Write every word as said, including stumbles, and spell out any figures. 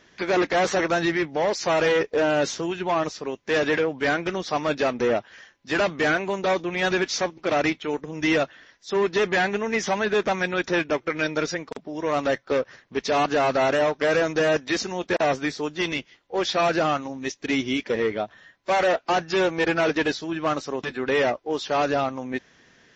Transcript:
ਇੱਕ ਗੱਲ ਕਹਿ ਸਕਦਾ ਜੀ ਵੀ ਬਹੁਤ ਸਾਰੇ ਸੂਝਵਾਨ ਸਰੋਤੇ ਆ ਜਿਹੜੇ ਉਹ ਵਿਅੰਗ ਨੂੰ ਸਮਝ ਜਾਂਦੇ ਆ। ਜਿਹੜਾ ਵਿਅੰਗ ਹੁੰਦਾ ਉਹ ਦੁਨੀਆ ਦੇ ਵਿੱਚ ਸਭ ਕਰਾਰੀ ਚੋਟ ਹੁੰਦੀ ਆ। ਸੋ ਜੇ ਵਿਅੰਗ ਨੂੰ ਨਹੀਂ ਸਮਝਦੇ ਤਾਂ ਮੈਨੂੰ ਇੱਥੇ ਡਾਕਟਰ ਨਰਿੰਦਰ ਸਿੰਘ ਕਪੂਰ ਹੋਰਾਂ ਦਾ ਇੱਕ ਵਿਚਾਰ ਯਾਦ ਆ ਰਿਹਾ। ਉਹ ਕਹਿ ਰਹੇ ਹੁੰਦੇ ਆ ਜਿਸ ਨੂੰ ਇਤਿਹਾਸ ਦੀ ਸੋਝੀ ਨਹੀਂ ਉਹ ਸ਼ਾਹਜਹਾਨ ਨੂੰ ਮਿਸਤਰੀ ਹੀ ਕਹੇਗਾ। ਪਰ ਅੱਜ ਮੇਰੇ ਨਾਲ ਜਿਹੜੇ ਸੂਝਵਾਨ ਸਰੋਤੇ ਜੁੜੇ ਆ ਉਹ ਸ਼ਾਹਜਹਾਨ ਨੂੰ